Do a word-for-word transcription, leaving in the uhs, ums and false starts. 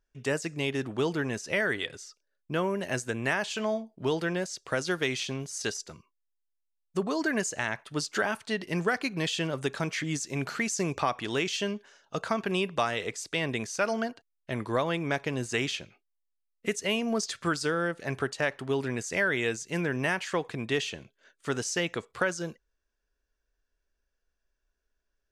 designated wilderness areas, known as the National Wilderness Preservation System. The Wilderness Act was drafted in recognition of the country's increasing population, accompanied by expanding settlement and growing mechanization. Its aim was to preserve and protect wilderness areas in their natural condition for the sake of present